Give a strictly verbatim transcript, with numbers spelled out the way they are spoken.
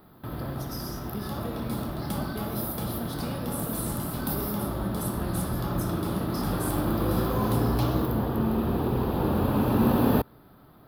Ich will, ja, ich, ich verstehe, dass das in so Freundeskreisen funktioniert, dass man